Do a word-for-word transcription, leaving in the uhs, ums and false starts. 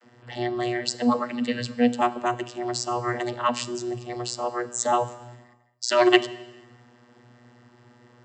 and layers. And what we're going to do is we're going to talk about the camera solver and the options in the camera solver itself. So under the